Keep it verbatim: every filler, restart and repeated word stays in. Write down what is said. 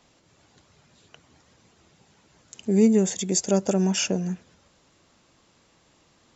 видео с регистратора машины